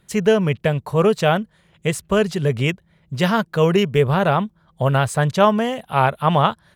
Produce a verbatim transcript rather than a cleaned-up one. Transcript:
ᱥᱟᱫᱟᱥᱤᱫᱟᱹ ᱢᱤᱫᱴᱟᱝ ᱠᱷᱚᱨᱚᱪ ᱟᱱ ᱥᱯᱟᱨᱡ ᱞᱟᱹᱜᱤᱫ ᱡᱟᱦᱟᱸ ᱠᱟᱹᱣᱰᱤ ᱵᱮᱵᱷᱟᱨᱟᱢ ᱚᱱᱟ ᱥᱟᱧᱪᱟᱣ ᱢᱮ ᱟᱨ ᱟᱢᱟᱜ